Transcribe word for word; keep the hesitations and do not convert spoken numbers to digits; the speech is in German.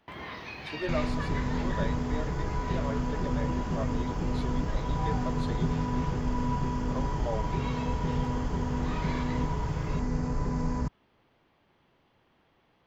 Zugelassen sind nur Weinberge, innerhalb der Gemeinde Planegg sowie einige Parzellen in Rockmaulen.